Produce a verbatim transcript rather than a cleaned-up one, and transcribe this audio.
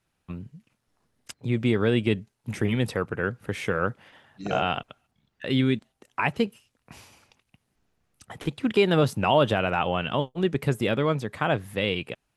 you'd be a really good dream interpreter for sure. Yeah. Uh, you would, I think, I think you would gain the most knowledge out of that one, only because the other ones are kind of vague.